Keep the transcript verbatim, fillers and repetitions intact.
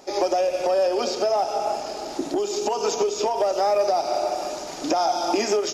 koja je uspela uz podršku svoga naroda da izvrši